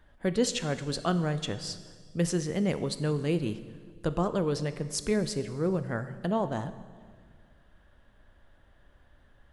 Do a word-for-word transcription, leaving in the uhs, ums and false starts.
Her discharge was unrighteous. Missus Innitt was no lady. The butler was in a conspiracy to ruin her, and all that.